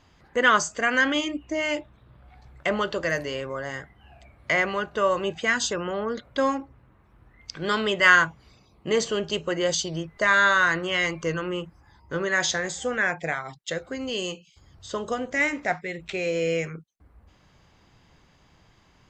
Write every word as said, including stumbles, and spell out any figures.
Però stranamente è molto gradevole, è molto, mi piace molto, non mi dà nessun tipo di acidità, niente, non mi, non mi lascia nessuna traccia. E quindi sono contenta perché